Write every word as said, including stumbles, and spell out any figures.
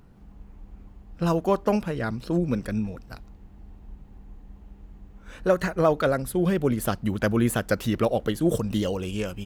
เราก็ต้องพยายามสู้เหมือนกันหมดอะแล้วเรากำลังสู้ให้บริษัทอยู่แต่บริษัทจะถีบเราออกไปสู้คนเดียวอะไรเงี้ยพี่